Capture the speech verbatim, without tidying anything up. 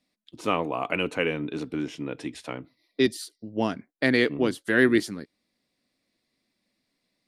It's not a lot. I know tight end is a position that takes time. It's one, and it mm-hmm. was very recently.